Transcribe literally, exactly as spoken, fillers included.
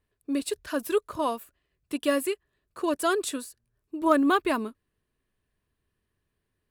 مےٚ چھ تھزرُک خوف تکیازِ کھوژان چھُس بۄن ما پیمہٕ۔